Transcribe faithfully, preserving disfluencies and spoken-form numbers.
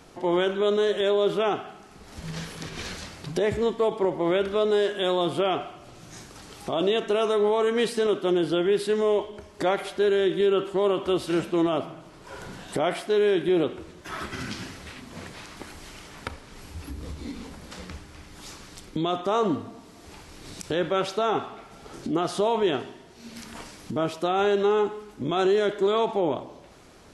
Проповедване е лъжа. Техното проповедване е лъжа. А ние трябва да говорим истината, независимо как ще реагират хората срещу нас. Как ще реагират? Матан е баща на Совия. Баща е на Мария Клеопова.